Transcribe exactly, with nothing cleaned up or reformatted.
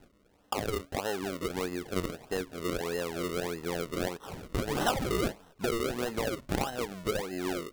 The woman